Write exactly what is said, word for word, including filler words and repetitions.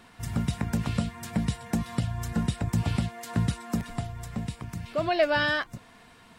¿Cómo le va